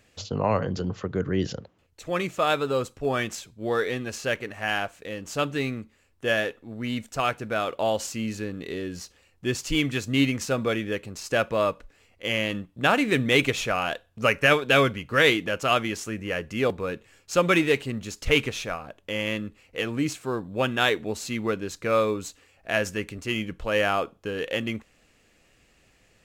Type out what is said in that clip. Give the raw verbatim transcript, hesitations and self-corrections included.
Orange, and for good reason. twenty-five of those points were in the second half, and something that we've talked about all season is this team just needing somebody that can step up and not even make a shot. Like that, that would be great. That's obviously the ideal, but somebody that can just take a shot. And at least for one night, we'll see where this goes as they continue to play out the ending.